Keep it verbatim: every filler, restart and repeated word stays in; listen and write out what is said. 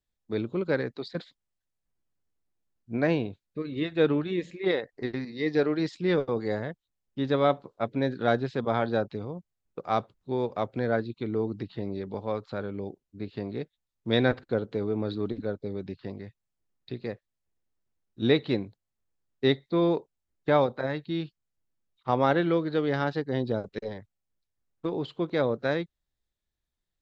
बिल्कुल करे तो सिर्फ, नहीं तो ये जरूरी इसलिए, ये जरूरी इसलिए हो गया है कि जब आप अपने राज्य से बाहर जाते हो तो आपको अपने राज्य के लोग दिखेंगे, बहुत सारे लोग दिखेंगे, मेहनत करते हुए, मजदूरी करते हुए दिखेंगे। ठीक है। लेकिन एक तो क्या होता है कि हमारे लोग जब यहाँ से कहीं जाते हैं तो उसको क्या होता है,